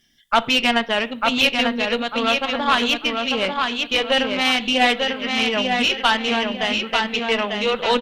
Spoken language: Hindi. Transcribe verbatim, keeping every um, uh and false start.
आप ये कहना चाह रहे हो कि ये कहना चाह रहे हो मैं थोड़ा सा हाँ ये चीज भी है कि अगर मैं डिहाइड्रेट नहीं रहूंगी, पानी पानी पीते रहूंगी और